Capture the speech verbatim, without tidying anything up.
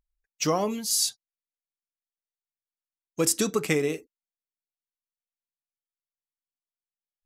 drums. Let's duplicate it.